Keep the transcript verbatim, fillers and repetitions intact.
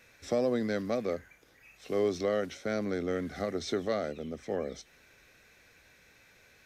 Following their mother, Flo's large family learned how to survive in the forest.